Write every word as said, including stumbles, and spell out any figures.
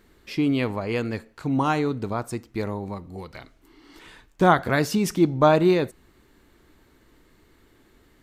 военных к маю двадцать первого года. Так, российский борец